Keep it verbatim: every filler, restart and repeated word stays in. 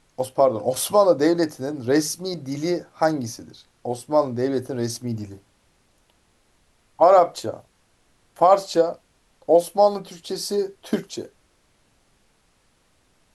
Os pardon, Osmanlı Devleti'nin resmi dili hangisidir? Osmanlı Devleti'nin resmi dili. Arapça, Farsça, Osmanlı Türkçesi, Türkçe.